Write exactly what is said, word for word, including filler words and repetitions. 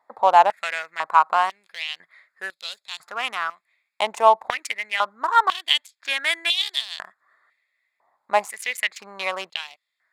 I pulled out a photo of my papa and gran, who have both passed away now, and Joel pointed and yelled, "Mama, that's Jim and Nana!" My sister said she nearly died.